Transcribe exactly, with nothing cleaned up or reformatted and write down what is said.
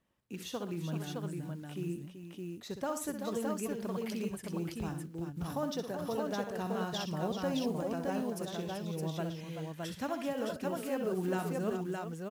אי אפשר להימנע, כי כשאתה עושה דברים, נגיד אתה מקליט באולפן, נכון שאתה יכול לדעת כמה השמעות היו, ואתה עדיין רוצה שישמעו, אבל כשאתה מגיע באולם, זה לא באולם,